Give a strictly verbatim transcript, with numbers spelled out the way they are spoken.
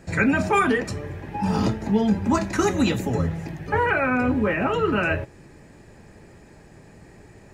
Couldn't afford it. Uh, well, what could we afford? Uh, well, uh...